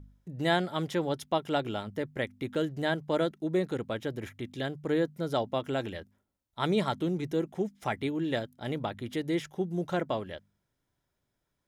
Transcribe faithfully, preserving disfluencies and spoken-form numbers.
ज्ञान आमचें वचपाक लागलां तें प्रॅक्टिकल ज्ञान परत उबें करपाच्या दृश्टींतल्यान प्रयत्न जावपाक लागल्यात. आमी हातूंत भितर खूब फाटीं उरल्यात आनी बाकीचे देश खूब मुखार पावल्यात.